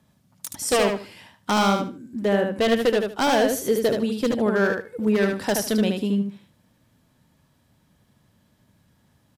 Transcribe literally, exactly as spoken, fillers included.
So um, the benefit of us is that we can order, we are custom making